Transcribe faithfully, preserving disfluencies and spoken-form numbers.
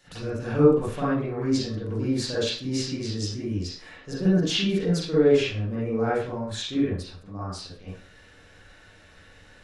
that the hope of finding reason to believe such theses as these has been the chief inspiration of many lifelong students of philosophy.